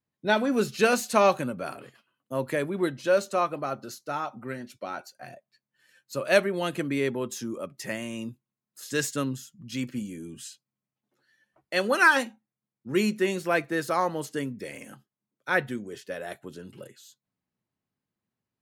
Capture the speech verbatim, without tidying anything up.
Now, we was just talking about it, okay? We were just talking about the Stop Grinch Bots Act. So everyone can be able to obtain systems, G P Us. And when I read things like this, I almost think, damn, I do wish that act was in place.